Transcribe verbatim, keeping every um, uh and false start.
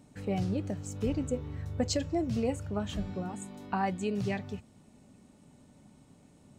фианитов спереди подчеркнет блеск ваших глаз, а один яркий